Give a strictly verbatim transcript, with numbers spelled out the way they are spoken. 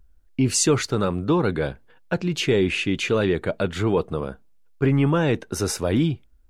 И все, что нам дорого, отличающее человека от животного, принимает за свои